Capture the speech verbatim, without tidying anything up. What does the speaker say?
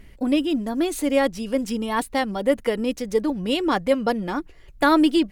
उ'नें गी नमें सिरेआ जीवन जीने आस्तै मदद करने च जदूं में माध्यम बननां तां मिगी